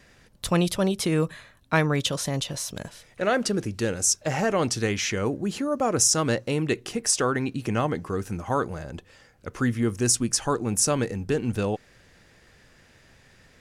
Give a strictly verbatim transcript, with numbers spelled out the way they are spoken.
twenty twenty-two, I'm Rachel Sanchez-Smith. And I'm Timothy Dennis. Ahead on today's show, we hear about a summit aimed at kickstarting economic growth in the Heartland, a preview of this week's Heartland Summit in Bentonville,